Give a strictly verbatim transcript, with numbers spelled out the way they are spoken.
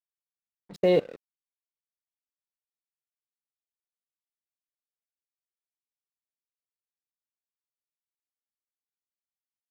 İşte